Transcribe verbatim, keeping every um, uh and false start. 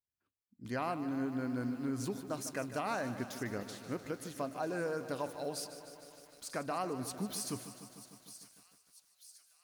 ja, eine, eine, eine Sucht nach Skandalen getriggert. Ne? Plötzlich waren alle darauf aus, Skandale und Scoops zu